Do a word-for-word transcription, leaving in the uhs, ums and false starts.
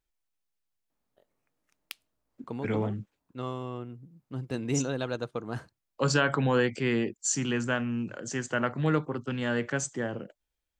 ¿Cómo, Pero cómo? bueno. No, no entendí lo de la plataforma. O sea, como de que si les dan, si está la, como la oportunidad de castear